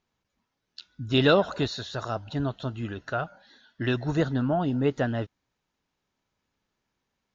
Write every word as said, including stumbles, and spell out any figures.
Dès lors que ce sera bien entendu le cas, le Gouvernement émet un avis.